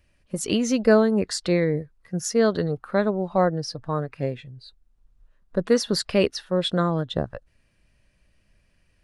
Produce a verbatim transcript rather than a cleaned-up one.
His easygoing exterior concealed an incredible hardness upon occasions, but this was Kate's first knowledge of it.